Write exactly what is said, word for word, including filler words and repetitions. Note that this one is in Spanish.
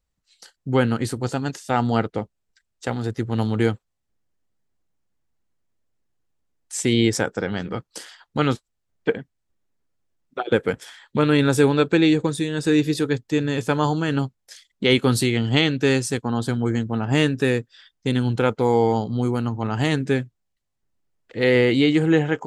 Bueno, y supuestamente estaba muerto. Chamo, ese tipo no murió. Sí, o sea, tremendo. Bueno, te- dale, pues. Bueno, y en la segunda peli ellos consiguen ese edificio que tiene, está más o menos, y ahí consiguen gente, se conocen muy bien con la gente, tienen un trato muy bueno con la gente, eh, y ellos les